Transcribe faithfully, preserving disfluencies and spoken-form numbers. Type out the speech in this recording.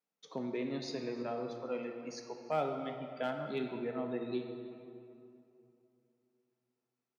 convenios celebrados por el episcopado mexicano y el gobierno del Lic.